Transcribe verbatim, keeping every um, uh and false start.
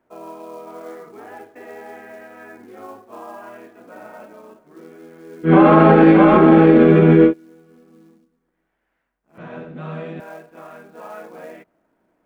At night, at times I wake.